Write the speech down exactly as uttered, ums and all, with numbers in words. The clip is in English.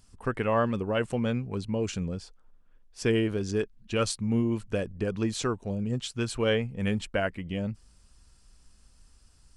The crooked arm of the rifleman was motionless, save as it just moved that deadly circle an inch this way, an inch back again.